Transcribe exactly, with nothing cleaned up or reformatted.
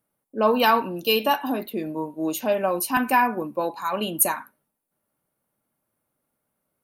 老友唔記得去屯門湖翠路參加緩步跑練習